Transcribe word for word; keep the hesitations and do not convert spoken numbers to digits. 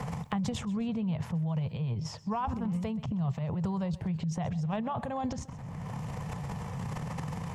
and just reading it for what it is, rather than thinking of it with all those preconceptions of, I'm not going to understand